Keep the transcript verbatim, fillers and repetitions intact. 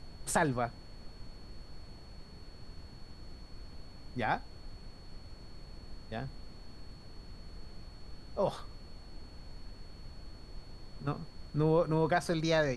salva. ¿Ya? ¿Ya? Oh. No, no hubo, no hubo caso el día de hoy.